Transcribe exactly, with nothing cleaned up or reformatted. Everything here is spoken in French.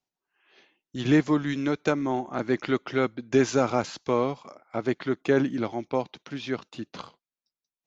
Il évolue notamment avec le club d'Ezaraspor avec lequel il remporte plusieurs titres.